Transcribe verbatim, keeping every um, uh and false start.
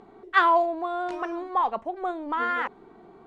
เอามึงมันเหมาะกับพวกมึงมาก